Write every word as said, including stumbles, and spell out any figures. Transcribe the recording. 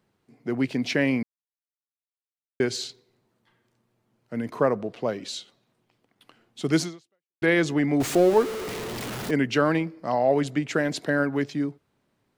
that we can change this an incredible place. So this is a day as we move forward in a journey. I'll always be transparent with you.